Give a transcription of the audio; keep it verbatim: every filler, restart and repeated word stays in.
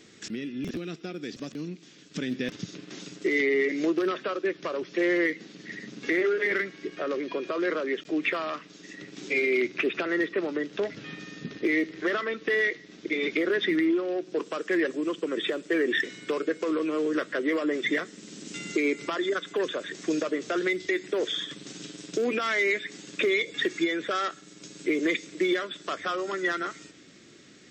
Bien, buenas tardes. Frente a... eh, muy buenas tardes para usted, Ever, a los incontables radioescucha eh, que están en este momento. Eh, primeramente, eh, he recibido por parte de algunos comerciantes del sector de Pueblo Nuevo y la calle Valencia eh, varias cosas, fundamentalmente dos. Una es que se piensa en estos días, pasado mañana,